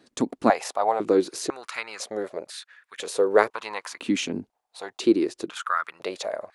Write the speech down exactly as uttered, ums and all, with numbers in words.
took place by one of those simultaneous movements which are so rapid in execution, so tedious to describe in detail.